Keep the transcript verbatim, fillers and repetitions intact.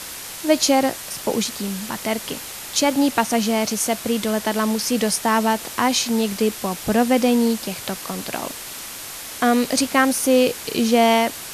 Večer s použitím baterky. Černí pasažéři se prý do letadla musí dostávat až někdy po provedení těchto kontrol. Um, říkám si, že